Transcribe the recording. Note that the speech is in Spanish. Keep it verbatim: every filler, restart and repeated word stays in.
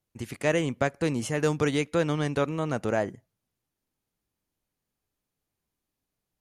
Identificar el impacto inicial de un proyecto en un entorno natural.